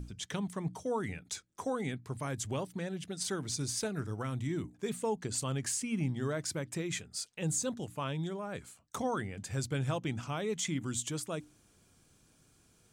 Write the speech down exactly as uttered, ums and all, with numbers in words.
come from Corient. Corient provides wealth management services centered around you. They focus on exceeding your expectations and simplifying your life. Corient has been helping high achievers just like